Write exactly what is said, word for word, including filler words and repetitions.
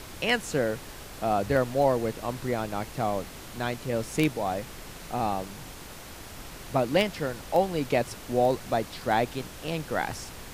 answer, uh, there are more with Umbreon, Noctowl, Ninetales, Sableye. Um, but Lantern only gets walled by Dragon and Grass.